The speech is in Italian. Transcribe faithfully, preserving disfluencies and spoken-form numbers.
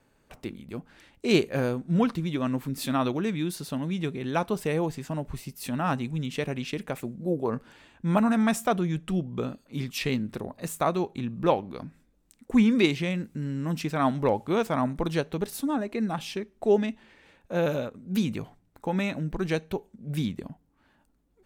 video e eh, molti video che hanno funzionato con le views sono video che lato S E O si sono posizionati, quindi c'era ricerca su Google, ma non è mai stato YouTube il centro, è stato il blog. Qui invece non ci sarà un blog, sarà un progetto personale che nasce come eh, video, come un progetto video.